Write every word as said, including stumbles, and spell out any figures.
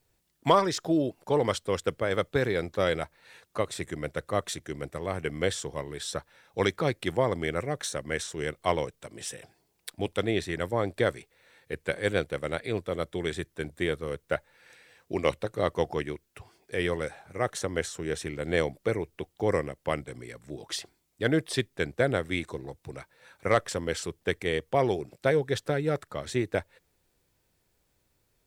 Maaliskuu kolmastoista päivä perjantaina kaksituhattakaksikymmentä Lahden messuhallissa oli kaikki valmiina Raksa-messujen aloittamiseen. Mutta niin siinä vain kävi, että edeltävänä iltana tuli sitten tieto, että unohtakaa koko juttu. Ei ole Raksa-messuja, sillä ne on peruttu koronapandemian vuoksi. Ja nyt sitten tänä viikonloppuna Raksa-messut tekee paluun, tai oikeastaan jatkaa siitä